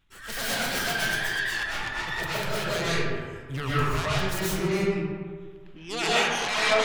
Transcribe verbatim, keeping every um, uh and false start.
You're practicing?